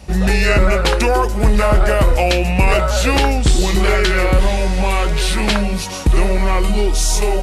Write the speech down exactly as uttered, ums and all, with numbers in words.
Me in the dark when I got on my juice. When I got on my juice, don't I look so